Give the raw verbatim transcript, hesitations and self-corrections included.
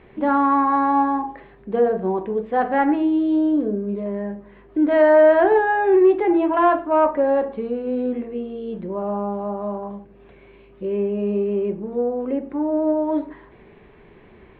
Donc, devant toute sa famille, de lui tenir la foi que tu lui dois. Et vous, l'épouse,